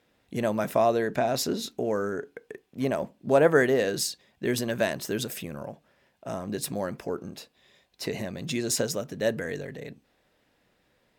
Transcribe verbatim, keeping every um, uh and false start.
you know, my father passes, or, you know, whatever it is, there's an event, there's a funeral um, that's more important to him. And Jesus says, let the dead bury their dead.